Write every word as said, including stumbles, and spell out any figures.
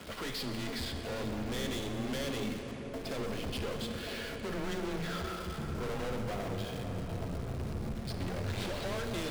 Freaks and Geeks on many, many television shows. But really, what I'm all about is the art. The art is